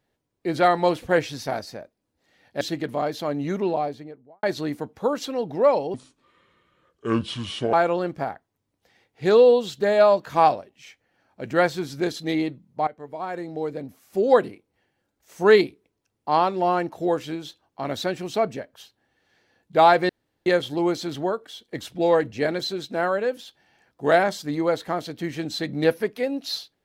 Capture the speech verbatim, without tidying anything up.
is our most precious asset, and seek advice on utilizing it wisely for personal growth and societal impact. Hillsdale College addresses this need by providing more than forty free online courses on essential subjects. Dive into C S Lewis's works, explore Genesis narratives, grasp the U S Constitution's significance